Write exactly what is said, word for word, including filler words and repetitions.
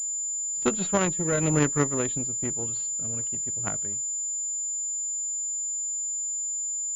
Still just wanting to randomly improve relations with people. Just I want to keep people happy.